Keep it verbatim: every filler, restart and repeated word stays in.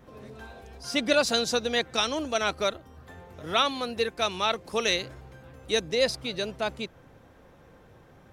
शीघ्र संसद में कानून बनाकर राम मंदिर का मार्ग खोले, यह देश की जनता की